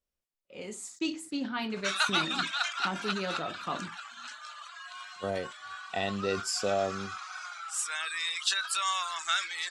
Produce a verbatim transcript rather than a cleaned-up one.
it speaks behind of its name, how to heal dot com. Right. And it's um